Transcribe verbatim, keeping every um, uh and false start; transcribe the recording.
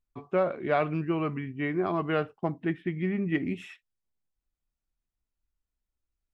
yardımcı olabileceğini ama biraz komplekse girince iş